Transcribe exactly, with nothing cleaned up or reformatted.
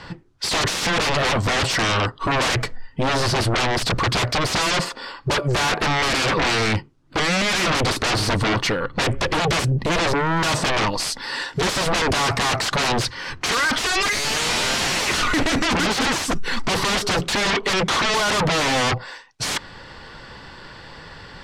start shooting at a vulture who, like, uses his wings to protect himself, but that immediately, immediately disposes of Vulture. Like, he does, he does nothing else. This is when Doc Ock screams, treachery! This is the first of two incredible